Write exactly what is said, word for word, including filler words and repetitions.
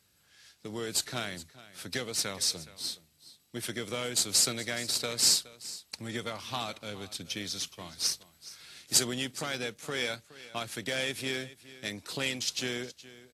The words came, forgive us our sins. We forgive those who have sinned against us, and we give our heart over to Jesus Christ. He said, when you pray that prayer, I forgave you and cleansed you